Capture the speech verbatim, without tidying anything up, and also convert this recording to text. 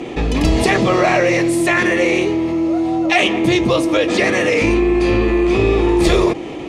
Temporary insanity, eight people's virginity.